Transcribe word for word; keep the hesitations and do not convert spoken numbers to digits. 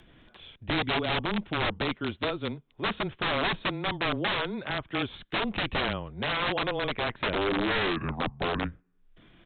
Debut album for Baker's Dozen. Listen for lesson number one after Skunky Town, now on Atlantic Access. All right, everybody.